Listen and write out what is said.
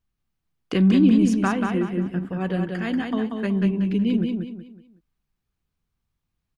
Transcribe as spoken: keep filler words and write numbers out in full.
De minimis Beihilfen erfordern keine aufwendigen Genehmigungen.